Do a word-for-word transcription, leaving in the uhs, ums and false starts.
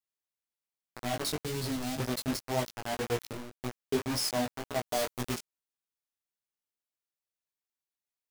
vários outros engenheiros, ações relacionadas à prevenção contra a prática de